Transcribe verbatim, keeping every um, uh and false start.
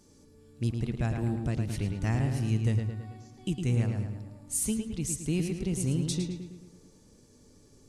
Me preparou para enfrentar a vida e dela sempre esteve presente